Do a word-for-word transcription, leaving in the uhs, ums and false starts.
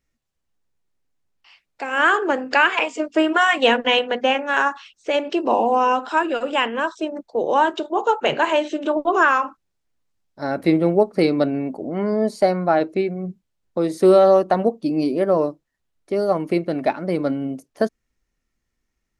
Có, mình có hay xem phim á, dạo này mình đang ờ, xem cái bộ ờ, Khó dỗ dành á, phim của Trung Quốc á, bạn có hay phim Trung Quốc không? À, phim Trung Quốc thì mình cũng xem vài phim hồi xưa thôi, Tam Quốc diễn nghĩa rồi, chứ còn phim tình cảm thì mình thích